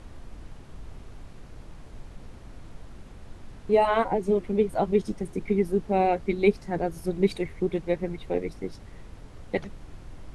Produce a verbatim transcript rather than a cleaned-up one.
Ja, also für mich ist auch wichtig, dass die Küche super viel Licht hat, also so lichtdurchflutet wäre für mich voll wichtig. Ja,